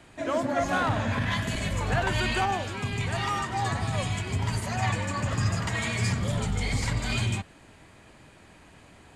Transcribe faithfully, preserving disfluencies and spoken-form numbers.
Don't come out. That is the don't.